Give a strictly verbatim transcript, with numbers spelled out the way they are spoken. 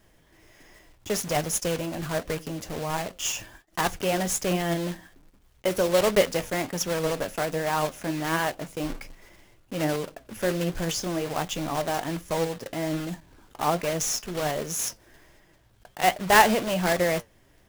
just devastating and heartbreaking to watch. Afghanistan is a little bit different because we're a little bit farther out from that. I think, you know, for me personally, watching all that unfold in August was, uh, that hit me harder